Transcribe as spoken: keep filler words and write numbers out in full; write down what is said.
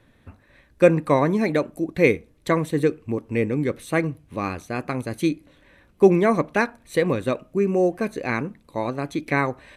Cần có những hành động cụ thể trong xây dựng một nền nông nghiệp xanh và gia tăng giá trị. Cùng nhau hợp tác sẽ mở rộng quy mô các dự án có giá trị cao